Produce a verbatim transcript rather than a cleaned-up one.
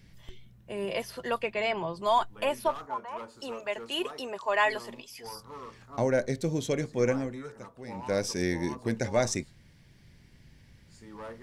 Eh, es lo que queremos, ¿no? Eso poder invertir y mejorar los servicios. Ahora, estos usuarios podrán abrir estas cuentas, eh, cuentas básicas.